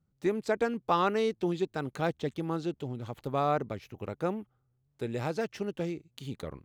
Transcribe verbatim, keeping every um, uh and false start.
تِم ژٹن پانے تُہنٛزِ تنخواہ چیکہِ منٛز تُہنٛد ہفتہٕ وار بچتُک رقم، تہٕ لہاذا چھُنہٕ تۄہہِ کینٛہہ کرُن۔